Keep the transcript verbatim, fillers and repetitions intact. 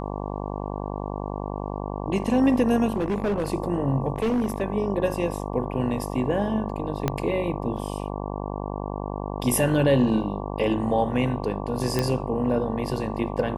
Literalmente nada más me dijo algo así como, ok, está bien, gracias por tu honestidad, que no sé qué, y pues quizá no era el, el momento, entonces eso por un lado me hizo sentir tranquilo.